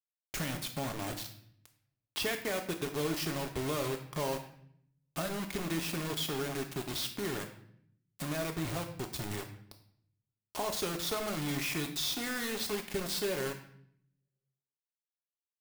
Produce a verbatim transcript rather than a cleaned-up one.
transform us, check out the devotional below called Unconditional Surrender to the Spirit, and that'll be helpful to you. Also, some of you should seriously consider